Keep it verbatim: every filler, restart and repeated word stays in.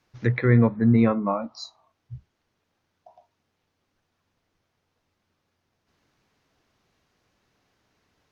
flickering of the neon lights.